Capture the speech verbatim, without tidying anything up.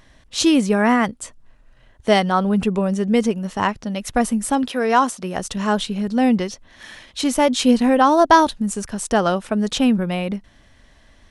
She's your aunt." Then, on Winterbourne's admitting the fact and expressing some curiosity as to how she had learned it, she said she had heard all about Missus Costello from the chambermaid.